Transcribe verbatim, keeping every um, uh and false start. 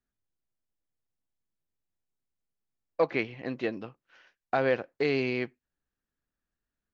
Ok, entiendo. A ver, eh,